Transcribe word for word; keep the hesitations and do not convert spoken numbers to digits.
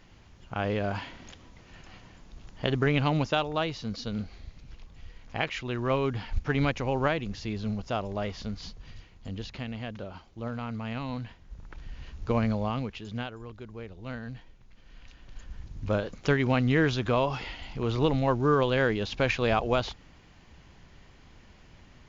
I uh, had to bring it home without a license, and actually rode pretty much a whole riding season without a license, and just kind of had to learn on my own going along, which is not a real good way to learn. But thirty-one years ago, it was a little more rural area, especially out west.